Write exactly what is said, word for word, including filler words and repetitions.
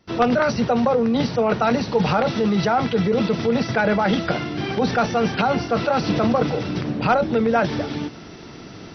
पंद्रह सितंबर उन्नीस सौ अड़तालीस को भारत ने निजाम के विरुद्ध पुलिस कार्यवाही कर उसका संस्थान सत्रह सितंबर को भारत में मिला लिया।